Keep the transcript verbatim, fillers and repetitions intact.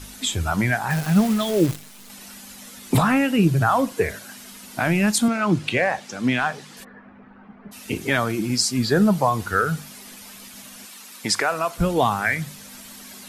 I mean, I, I don't know. Why are they even out there? I mean, that's what I don't get. I mean, I, you know, he's he's in the bunker. He's got an uphill lie.